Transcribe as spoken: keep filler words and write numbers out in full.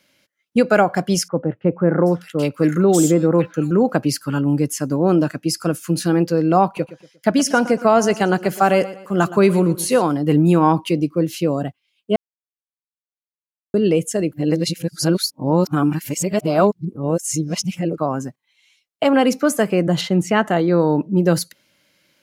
Io però capisco perché quel rosso e quel blu, li vedo rosso e blu, capisco la lunghezza d'onda, capisco il funzionamento dell'occhio, capisco anche cose che hanno a che fare con la coevoluzione del mio occhio e di quel fiore. E la bellezza di quelle cifre cose. È una risposta che da scienziata io mi do spesso.